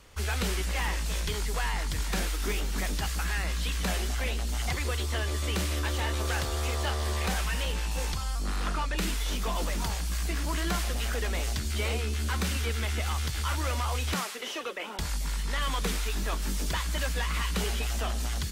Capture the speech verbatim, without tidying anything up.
Cause I'm in disguise, into eyes and evergreen. Crept up behind, she turned and screamed. Everybody turned to see. I tried to run, tripped up, hurt my knee. I can't believe she got away. Think of all the love that we could have made. Jay, I really did mess it up. I ruined my only chance with the sugar bait. Now I'm a big TikTok. Back to the flat hat and the kick socks.